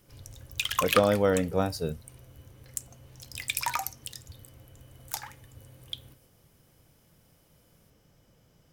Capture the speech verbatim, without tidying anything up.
A guy wearing glasses.